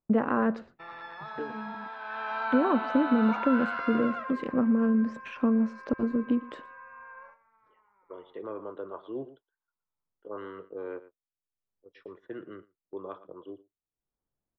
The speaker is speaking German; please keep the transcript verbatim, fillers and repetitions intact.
in der Art. Ja, findet man bestimmt was Cooles. Muss ich einfach mal ein bisschen schauen, was es da so gibt. Ich denke mal, wenn man danach sucht, dann äh, wird schon finden, wonach man sucht.